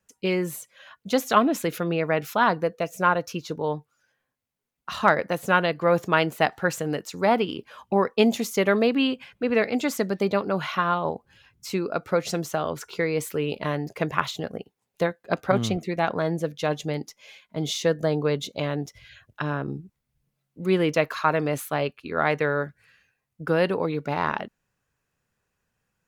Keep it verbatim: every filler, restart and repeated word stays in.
is just honestly for me a red flag that that's not a teachable heart. That's not a growth mindset person that's ready or interested, or maybe maybe they're interested, but they don't know how to approach themselves curiously and compassionately. They're approaching mm. through that lens of judgment and should language and um, really dichotomous, like you're either good or you're bad.